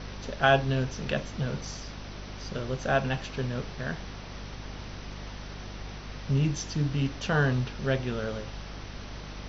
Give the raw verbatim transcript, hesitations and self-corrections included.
to add notes and get notes. So let's add an extra note here. Needs to be turned regularly.